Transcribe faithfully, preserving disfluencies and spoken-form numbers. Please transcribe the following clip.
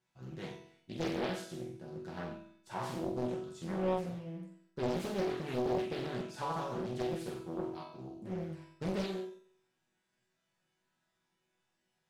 하는데 이게 에이알 시점입니다. 그러니까 한 사십오 분 정도 지나서 음. 이준석 대통령도 이때는 사과상을 인정했어요. 그걸 받고. 음. 근데